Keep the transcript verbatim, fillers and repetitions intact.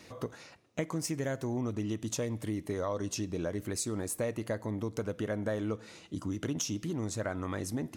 È considerato uno degli epicentri teorici della riflessione estetica condotta da Pirandello, i cui principi non saranno mai smentiti